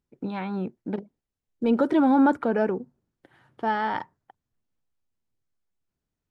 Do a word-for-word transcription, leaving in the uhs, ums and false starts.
يعني ب- من كتر ما هم اتكرروا. ف